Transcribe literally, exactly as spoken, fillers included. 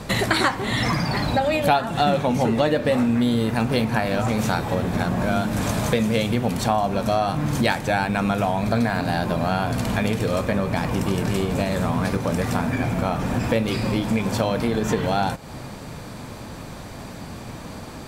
ครับเออของผมก็จะเป็นมีทั้งเพลงไทยแล้วเพลงสากลครับก็เป็นเพลงที่ผมชอบแล้วก็อยากจะนำมาร้องตั้งนานแล้วแต่ว่าอันนี้ถือว่าเป็นโอกาสที่ดีที่ได้ร้องให้ทุกคนได้ฟังครับก็เป็นอีกอีกหนึ่งโชว์ที่รู้สึกว่า